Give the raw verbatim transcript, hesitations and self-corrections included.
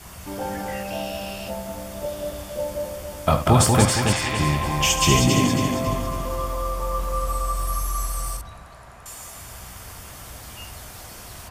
Апостольское чтение.